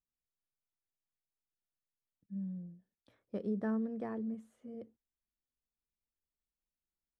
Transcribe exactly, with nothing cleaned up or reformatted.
Hmm. Ya idamın gelmesi